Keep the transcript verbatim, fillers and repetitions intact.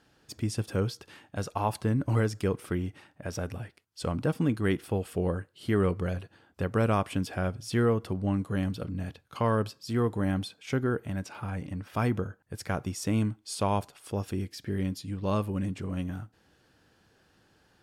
piece of toast as often or as guilt-free as I'd like. So I'm definitely grateful for Hero Bread. Their bread options have zero to one grams of net carbs, zero grams sugar, and it's high in fiber. It's got the same soft, fluffy experience you love when enjoying a